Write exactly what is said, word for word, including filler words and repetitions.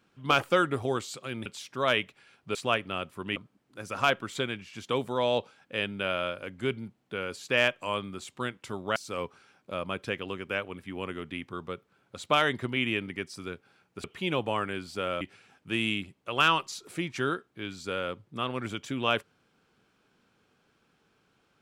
My third horse in Strike, the Slight Nod for me, has a high percentage just overall and uh, a good uh, stat on the sprint to rest. So uh, might take a look at that one if you want to go deeper. But Aspiring Comedian gets to the, the Pinot Barn is uh, the allowance feature is uh, non-winners of two life.